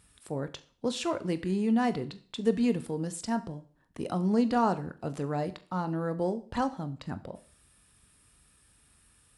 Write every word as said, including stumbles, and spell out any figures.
Fort will shortly be united to the beautiful Miss Temple, the only daughter of the Right Honorable Pelham Temple.